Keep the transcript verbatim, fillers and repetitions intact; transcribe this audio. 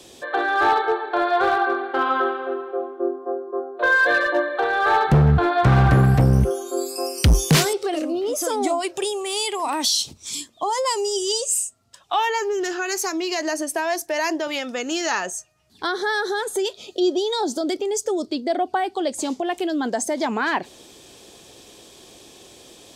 Ay, permiso. Yo voy primero, Ash. Hola, amiguis. Hola, mis mejores amigas. Las estaba esperando. Bienvenidas. Ajá, ajá, sí. Y dinos, ¿dónde tienes tu boutique de ropa de colección por la que nos mandaste a llamar?